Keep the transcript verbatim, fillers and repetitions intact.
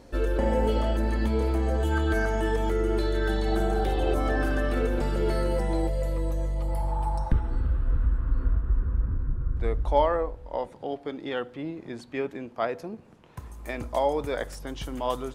The core of OpenERP is built in Python, and all the extension modules